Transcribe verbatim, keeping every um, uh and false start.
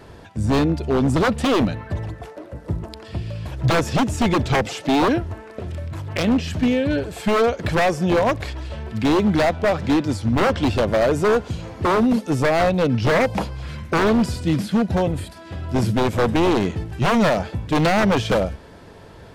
sind unsere Themen. Das hitzige Topspiel, Endspiel für Kwasniok. Gegen Gladbach geht es möglicherweise um seinen Job und die Zukunft des B V B. Jünger, dynamischer,